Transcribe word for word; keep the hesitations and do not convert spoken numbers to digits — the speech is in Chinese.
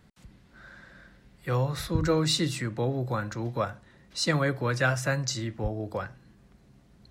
由苏州戏曲博物馆主管，现为国家三级博物馆。